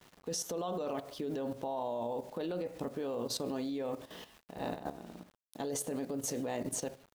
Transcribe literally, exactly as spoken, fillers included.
questo logo racchiude un po' quello che proprio sono io, eh, alle estreme conseguenze.